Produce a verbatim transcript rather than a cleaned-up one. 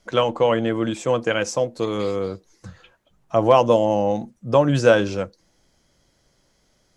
Donc là encore, une évolution intéressante euh, à voir dans, dans l'usage.